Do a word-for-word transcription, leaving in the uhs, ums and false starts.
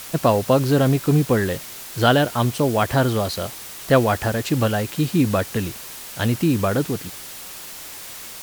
तें पावोवपाक जर आमी कमी पडले, जाल्यार आमचो वाठार जो आसा, त्या वाठाराची भलायकी ही इबाडटली, आनी ती इबाडत वतली.